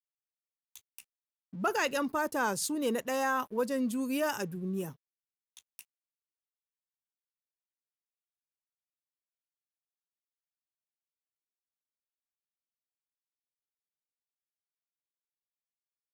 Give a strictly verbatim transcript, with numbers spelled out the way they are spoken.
Baƙaƙen fata su ne na ɗaya wajen juriya a duniya.